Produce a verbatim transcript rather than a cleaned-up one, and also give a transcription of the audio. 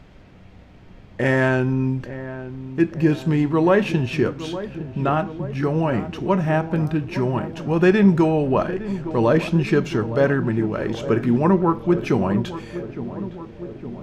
And, and it gives me relationships, not joints. What happened to joints? Well, they didn't go away. Relationships are better in many ways, but if you want to work with joints,